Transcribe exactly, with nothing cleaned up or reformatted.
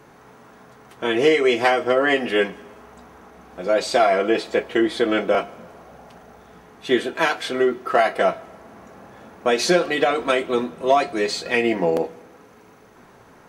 And here we have her engine. As I say, a Lister two-cylinder. She was an absolute cracker. They certainly don't make them like this anymore.